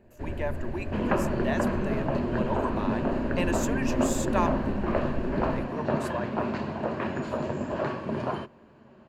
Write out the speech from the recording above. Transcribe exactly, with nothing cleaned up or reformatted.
week after week because that's what they have been won over by. And as soon as you stop them, they will most likely